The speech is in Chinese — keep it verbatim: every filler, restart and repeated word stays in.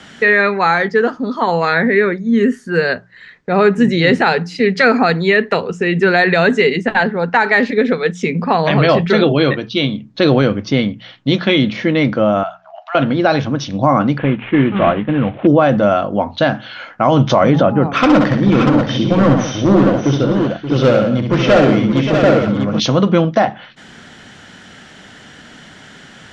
跟人玩，觉得很好玩，很有意思，然后自己也想去，正好你也懂，所以就来了解一下，说大概是个什么情况。哎，没有，这个我有个建议，这个我有个建议，你可以去那个，我不知道你们意大利什么情况啊，你可以去找一个那种户外的网站，然后找一找，就是他们肯定有那种提供那种服务的，就是就是你不需要有，你不需要有，你什么都不用带。